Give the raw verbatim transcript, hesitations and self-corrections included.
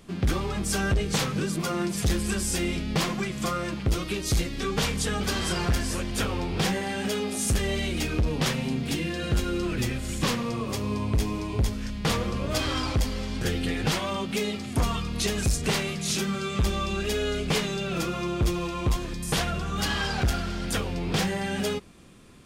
Go inside each other's minds just to see what we find. Look at shit through each other's eyes, but don't let them say you ain't beautiful. Oh, they can all get fucked, just stay true to you. So uh, don't let them